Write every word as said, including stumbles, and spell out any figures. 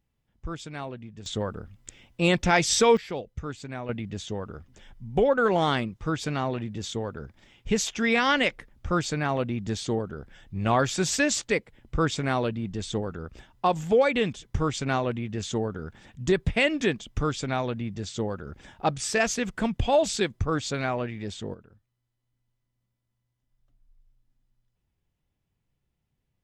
personality disorder, antisocial personality disorder, borderline personality disorder, histrionic personality disorder, narcissistic personality disorder, avoidant personality disorder, dependent personality disorder, obsessive compulsive personality disorder.